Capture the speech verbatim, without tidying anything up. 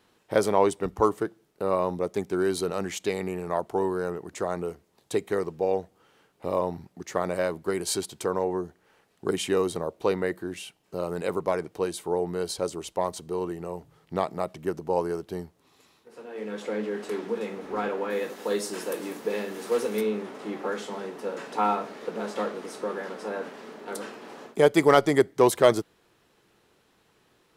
Hasn't always been perfect, um, but I think there is an understanding in our program that we're trying to take care of the ball. Um, we're trying to have great assist-to-turnover ratios in our playmakers, uh, and everybody that plays for Ole Miss has a responsibility, you know, not not to give the ball to the other team. I know you're no stranger to winning right away at places that you've been. Just what does it mean to you personally to tie the best start that this program has had ever? Yeah, I think when I think of those kinds of